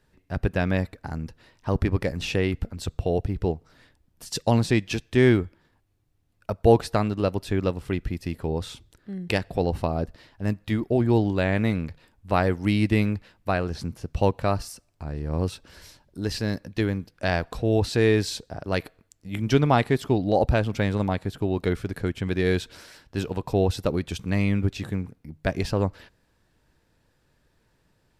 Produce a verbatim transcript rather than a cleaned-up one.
epidemic and help people get in shape and support people. It's, honestly, just do a bog standard level two, level three P T course, mm. get qualified, and then do all your learning via reading, via listening to podcasts, I yours, listening, doing uh, courses. Uh, like you can join the MyCoach School. A lot of personal trainers on the MyCoach School will go through the coaching videos. There's other courses that we just named, which you can bet yourself on.